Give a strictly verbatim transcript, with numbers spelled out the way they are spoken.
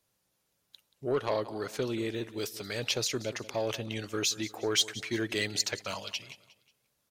Warthog were affiliated with the Manchester Metropolitan University course Computer Games Technology.